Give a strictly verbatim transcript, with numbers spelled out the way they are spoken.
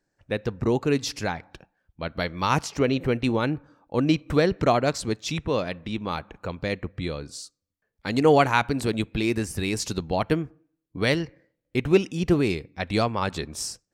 led the brokerage tracked. But by March twenty twenty-one, only twelve products were cheaper at DMart compared to peers. And you know what happens when you play this race to the bottom? Well, it will eat away at your margins.